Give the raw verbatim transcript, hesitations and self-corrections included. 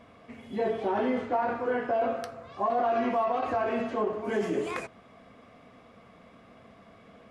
ये चालीस कारपोरेटर और अली बाबा चालीस चोर पूरे ये